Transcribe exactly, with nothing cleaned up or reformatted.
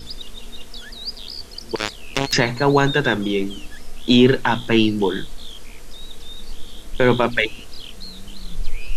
O sea, es que aguanta también ir a paintball. Pero para paintball